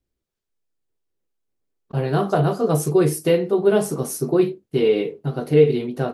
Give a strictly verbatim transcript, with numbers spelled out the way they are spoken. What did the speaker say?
あれ、なんか中がすごいステンドグラスがすごいって、なんかテレビで見た